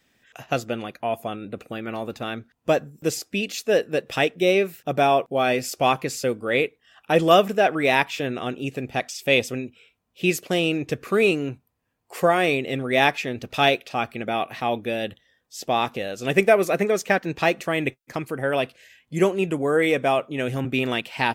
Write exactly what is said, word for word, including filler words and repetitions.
has been like off on deployment all the time. But the speech that, that Pike gave about why Spock is so great, I loved that reaction on Ethan Peck's face when he's playing T'Pring crying in reaction to Pike talking about how good Spock is. And I think that was, I think that was Captain Pike trying to comfort her. Like, you don't need to worry about, you know, him being like half